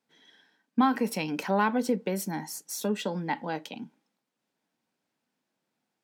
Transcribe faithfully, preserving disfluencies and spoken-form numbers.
Marketing, collaborative business, social networking.